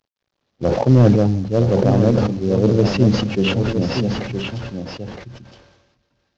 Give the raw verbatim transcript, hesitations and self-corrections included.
La Première Guerre mondiale va permettre de redresser une situation financière critique.